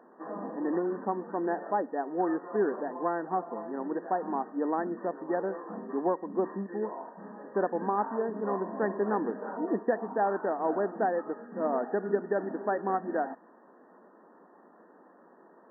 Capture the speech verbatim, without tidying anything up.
And the name comes from that fight, that warrior spirit, that grind hustle. You know, with the fight mafia, you align yourself together, you work with good people, set up a mafia, you know, the strength in numbers. You can check us out at the, our website at the, uh, w w w dot the fight mafia dot com.